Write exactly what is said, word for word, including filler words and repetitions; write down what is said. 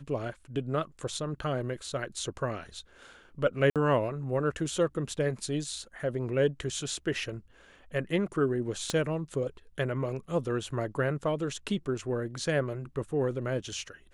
life did not for some time excite surprise, but later on, one or two circumstances having led to suspicion, an inquiry was set on foot, and among others my grandfather's keepers were examined before the magistrate.